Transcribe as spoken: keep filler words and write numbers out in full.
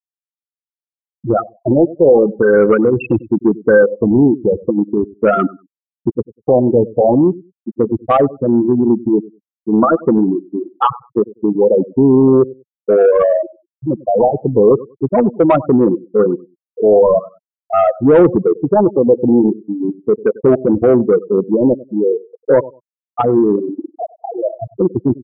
Yeah, and also the relationship with the community, I think, is, um, is a stronger bond, because if I can really give in my community access to what I do, or uh, I write a book, it's only for my community, or uh, the audio book, it's only for the community, for the token holders, or the N F T, or I, I think it is